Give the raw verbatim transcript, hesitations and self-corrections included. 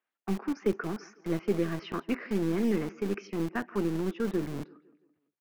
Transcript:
En conséquence, la fédération ukrainienne ne la sélectionne pas pour les mondiaux de Londres.